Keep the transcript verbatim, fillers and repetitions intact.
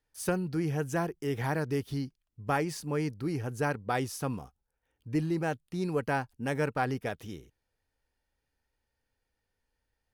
सन् दुई हजार एघारदेखि बाइस मई दुई हजार बाइससम्म दिल्लीमा तिनवटा नगरपालिका थिए।